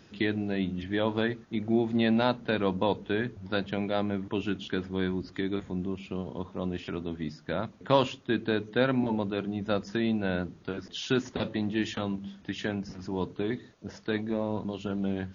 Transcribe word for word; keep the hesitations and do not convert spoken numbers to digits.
kiennej i drzwiowej i głównie na te roboty zaciągamy pożyczkę z Wojewódzkiego Funduszu Ochrony Środowiska. Koszty te termomodernizacyjne to jest trzysta pięćdziesiąt tysięcy złotych. Z tego możemy